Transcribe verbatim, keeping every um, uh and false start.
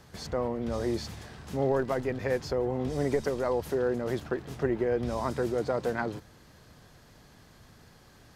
Stone, you know, he's more worried about getting hit, so when, when he gets over that little fear, you know, he's pretty, pretty good. You know, Hunter goes out there and has